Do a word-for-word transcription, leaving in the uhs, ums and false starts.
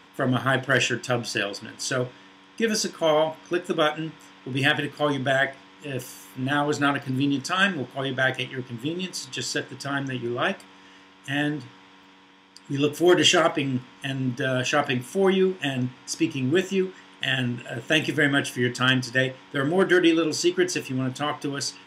from a high-pressure tub salesman. So give us a call, click the button. We'll be happy to call you back. If now is not a convenient time, we'll call you back at your convenience. Just set the time that you like. And we look forward to shopping and uh, shopping for you and speaking with you. And uh, thank you very much for your time today. There are more dirty little secrets if you want to talk to us.